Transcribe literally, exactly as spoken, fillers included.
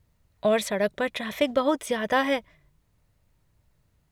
और सड़क पर ट्रैफिक बहुत ज़्यादा है।